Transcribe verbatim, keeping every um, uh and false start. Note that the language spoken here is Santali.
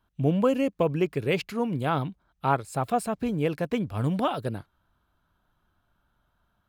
ᱢᱩᱢᱵᱟᱭ ᱨᱮ ᱯᱟᱵᱽᱞᱤᱠ ᱨᱮᱥᱴᱨᱩᱢ ᱧᱟᱢ ᱟᱨ ᱥᱟᱯᱷᱟᱼᱥᱟᱹᱯᱷᱤ ᱧᱮᱞ ᱠᱟᱛᱮᱧ ᱵᱷᱟᱹᱲᱩᱢᱵᱷᱟᱜ ᱟᱠᱟᱱᱟ ᱾